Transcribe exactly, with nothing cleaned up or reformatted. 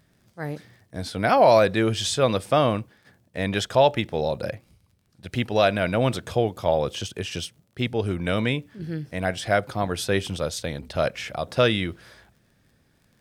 Right. And so now all I do is just sit on the phone and just call people all day. The people I know. No one's a cold call. It's just it's just people who know me, mm-hmm. and I just have conversations. I stay in touch. I'll tell you,